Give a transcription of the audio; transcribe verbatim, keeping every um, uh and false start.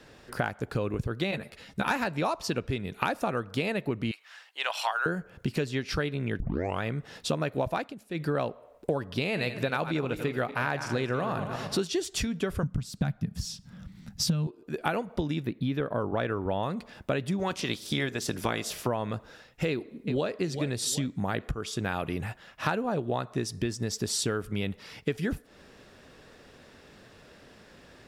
crack the code with organic. Now, I had the opposite opinion. I thought organic would be, you know, harder because you're trading your time. So I'm like, well, if I can figure out organic, then I'll be able to figure out ads later on. So it's just two different perspectives. So I don't believe that either are right or wrong, but I do want you to hear this advice from, hey, what is going to suit my personality and how do I want this business to serve me? And if you're